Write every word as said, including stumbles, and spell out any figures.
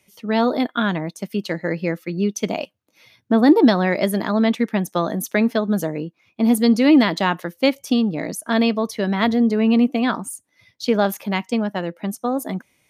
Thrill and honor to feature her here for you today. Melinda Miller is an elementary principal in Springfield, Missouri, and has been doing that job for fifteen years, unable to imagine doing anything else. She loves connecting with other principals and